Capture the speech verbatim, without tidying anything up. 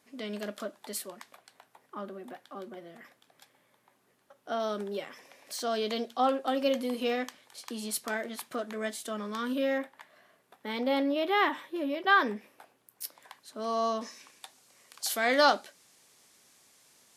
then you gotta put this one all the way back, all the way there. Um, yeah. So you then all all you gotta do here, it's the easiest part, just put the redstone along here, and then you're there. Yeah, you're done. So let's fire it up.